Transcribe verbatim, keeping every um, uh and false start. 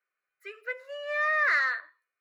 จริงปะเนี่ย